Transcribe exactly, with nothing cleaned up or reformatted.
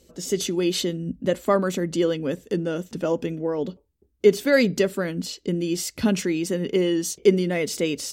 the situation that farmers are dealing with in the developing world. It's very different in these countries than it is in the United States.